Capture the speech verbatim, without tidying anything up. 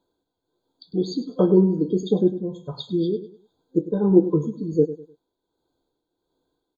Le site organise des questions-réponses par sujet et permet aux utilisateurs